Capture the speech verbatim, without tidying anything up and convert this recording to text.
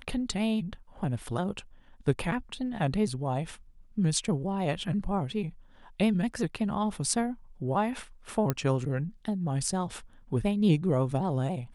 contained, when afloat, the captain and his wife, Mister Wyatt and party, a Mexican officer, wife, four children, and myself, with a Negro valet.